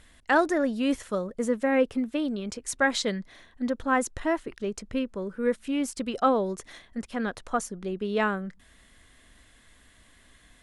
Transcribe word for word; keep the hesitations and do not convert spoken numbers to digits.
Elderly youthful is a very convenient expression and applies perfectly to people who refuse to be old and cannot possibly be young.